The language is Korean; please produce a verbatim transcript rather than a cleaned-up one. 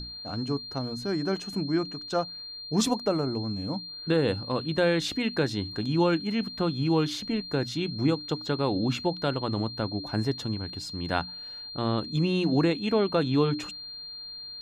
안 좋다면서요? 이달 초순 무역 격자 오십억 달러를 넘었네요. 네, 어, 이달 십 일까지, 그러니까 이월 일일부터 이월 십일까지 무역 적자가 오십억 달러가 넘었다고 관세청이 밝혔습니다. 어, 이미 올해 일월과 이월 초